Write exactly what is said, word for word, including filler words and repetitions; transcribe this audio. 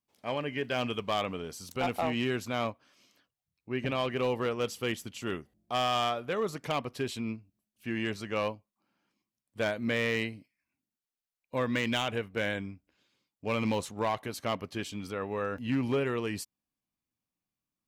I want to get down to the bottom of this. It's been Uh-oh. a few years now. We can all get over it. Let's face the truth. Uh, there was a competition a few years ago that may or may not have been one of the most raucous competitions there were. You literally